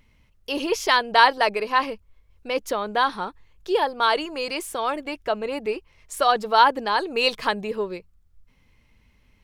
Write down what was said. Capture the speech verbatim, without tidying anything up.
ਇਹ ਸ਼ਾਨਦਾਰ ਲੱਗ ਰਿਹਾ ਹੈ! ਮੈਂ ਚਾਹੁੰਦਾ ਹਾਂ ਕੀ ਅਲਮਾਰੀ ਮੇਰੇ ਸੌਣ ਦੇ ਕਮਰੇ ਦੇ ਸੁਹਜਵਾਦ ਨਾਲ ਮੇਲ ਖਾਂਦੀ ਹੋਵੇ।